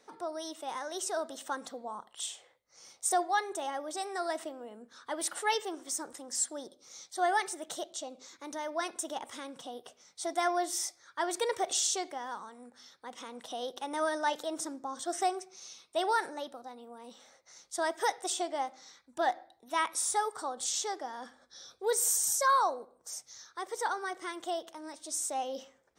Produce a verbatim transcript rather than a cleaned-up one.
I can't believe it. At least it'll be fun to watch. So one day I was in the living room. I was craving for something sweet. So I went to the kitchen and I went to get a pancake. So there was, I was going to put sugar on my pancake and they were like in some bottle things. They weren't labelled anyway. So I put the sugar, but that so-called sugar was salt. I put it on my pancake and let's just say